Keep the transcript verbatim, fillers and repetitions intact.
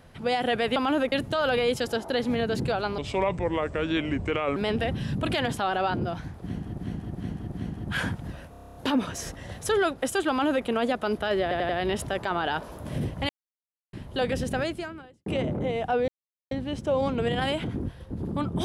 Voy a repetir, vamos a decir todo lo que he dicho estos tres minutos que iba hablando. Sola por la calle, literalmente. ¿Por qué no estaba grabando? Vamos. Esto es, lo, esto es lo malo de que no haya pantalla en esta cámara. En el... Lo que os estaba diciendo es que eh, habéis visto un... ¿No viene nadie? Un...